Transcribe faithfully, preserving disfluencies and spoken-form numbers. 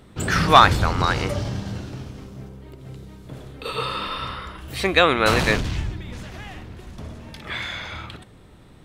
Christ almighty. This isn't going well, is it?